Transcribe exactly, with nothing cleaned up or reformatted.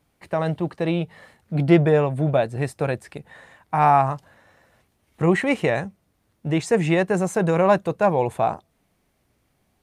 k talentu, který kdy byl vůbec historicky. A průšvih je, když se vžijete zase do role Tota Wolffa